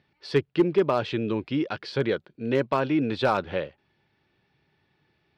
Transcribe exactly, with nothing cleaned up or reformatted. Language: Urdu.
سکم کے باشندوں کی اکثریت نیپالی نژاد ہے۔